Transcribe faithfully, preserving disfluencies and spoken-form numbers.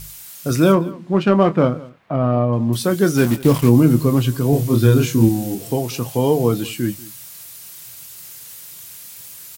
אז לאו, כמו שאמרת, המושג הזה, ביטוח לאומי וכל מה שכרוך בו, זה איזשהו חור שחור, או איזשהו